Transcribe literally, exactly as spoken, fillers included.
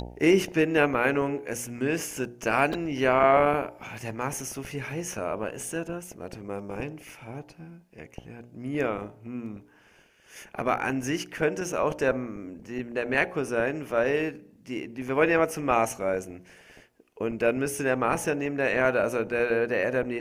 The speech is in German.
Ich bin der Meinung, es müsste dann ja. Oh, der Mars ist so viel heißer, aber ist er das? Warte mal, mein Vater erklärt mir. Hm. Aber an sich könnte es auch der, die- der Merkur sein, weil die, die, wir wollen ja mal zum Mars reisen. Und dann müsste der Mars ja neben der Erde, also der, der Erde am